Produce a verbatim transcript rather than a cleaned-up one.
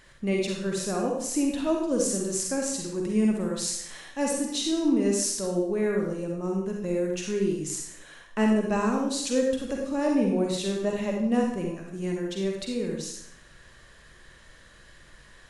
Nature herself seemed hopeless and disgusted with the universe as the chill mist stole warily among the bare trees, and the boughs dripped with a clammy moisture that had nothing of the energy of tears.